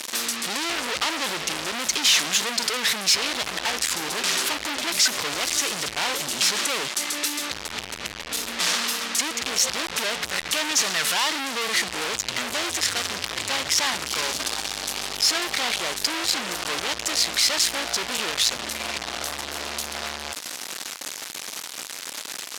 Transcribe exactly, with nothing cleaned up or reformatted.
Andere doelen met issues rond het organiseren en uitvoeren van complexe projecten in de bouw en I C T. Dit is de plek waar kennis en ervaringen worden gedeeld en wetenschap en praktijk samenkomen. Zo krijg jij tools om je projecten succesvol te beheersen.